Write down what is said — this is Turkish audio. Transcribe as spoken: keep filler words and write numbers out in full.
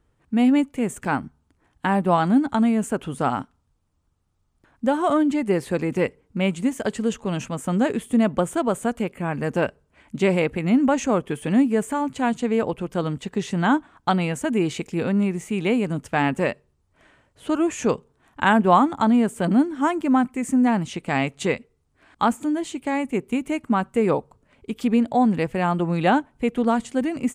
Mehmet Tezkan, Erdoğan'ın anayasa tuzağı. Daha önce de söyledi. Meclis açılış konuşmasında üstüne basa basa tekrarladı. C H P'nin başörtüsünü yasal çerçeveye oturtalım çıkışına anayasa değişikliği önerisiyle yanıt verdi. Soru şu: Erdoğan anayasanın hangi maddesinden şikayetçi? Aslında şikayet ettiği tek madde yok. iki bin on referandumuyla Fethullahçıların